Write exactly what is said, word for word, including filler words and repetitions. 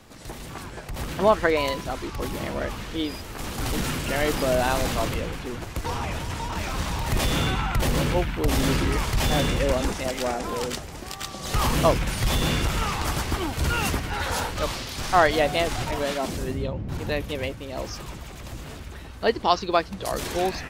I'm on Prey and South before January. He's January, but I don't know the other two. Hopefully you have it'll understand why I really. Oh. Nope. Alright, yeah, I can't I'm going off the video. He doesn't give anything else. I'd like to possibly go back to Dark Souls.